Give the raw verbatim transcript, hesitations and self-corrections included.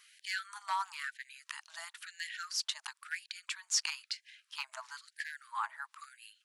Down the long avenue that led from the house to the great entrance gate came the Little Colonel on her pony.